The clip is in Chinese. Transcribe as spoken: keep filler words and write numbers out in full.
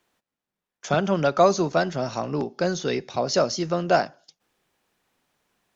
传统的高速帆船航路跟随咆哮西风带